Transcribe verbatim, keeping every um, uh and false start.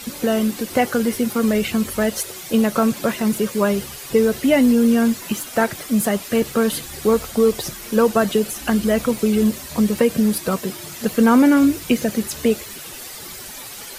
plan to tackle disinformation threats in a comprehensive way. The European Union is stuck inside papers, work groups, low budgets and lack of vision on the fake news topic. The phenomenon is at its peak.